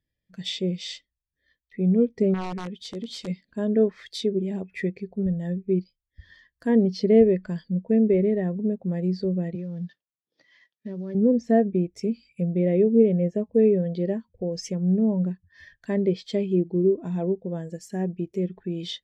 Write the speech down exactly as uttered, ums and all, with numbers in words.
Kasheeshe twine oruteeyi rukye rukye kandi obufuki buri aha bicweka ikumi na bibiri kandi nikireebeka nikwe embeera eraguma kumara izooba ryona. Nahabwanyima omu sabiiti embeera y'obwire neeza kweyongyera kwosya munonga kandi ehikye ahaiguru ahabw'okubanza sabiiti erikwija.